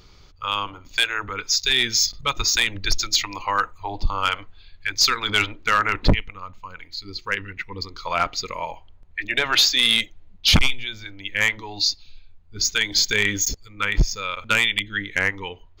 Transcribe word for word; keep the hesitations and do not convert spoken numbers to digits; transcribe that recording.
um, and thinner, but it stays about the same distance from the heart the whole time. And certainly there's, there are no tamponade findings, so this right ventricle doesn't collapse at all. And you never see changes in the angles. This thing stays a nice uh, ninety degree angle